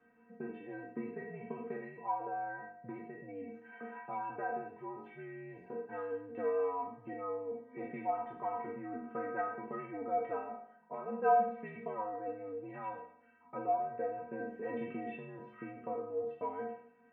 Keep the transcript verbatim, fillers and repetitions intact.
which is basically fulfilling all our basic needs. Uh, that is groceries, and uh, you know, if we want to contribute, for example, for a yoga class, all of that is free for our venues. We have a lot of benefits. Education is free for the most part.